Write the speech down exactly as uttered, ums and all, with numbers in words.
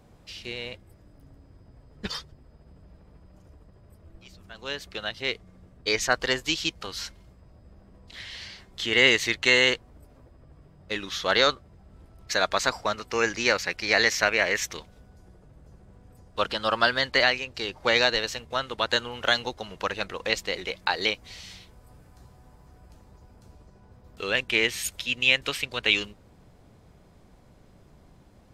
que y su rango de espionaje es a tres dígitos. Quiere decir que el usuario se la pasa jugando todo el día, o sea que ya le sabe a esto. Porque normalmente alguien que juega de vez en cuando va a tener un rango como por ejemplo este, el de Ale. Lo ven que es quinientos cincuenta y uno